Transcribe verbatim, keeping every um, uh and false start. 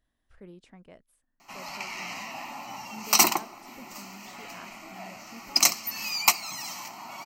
pretty trinkets, said Georgina, and going up to the king, she asked him what he thought.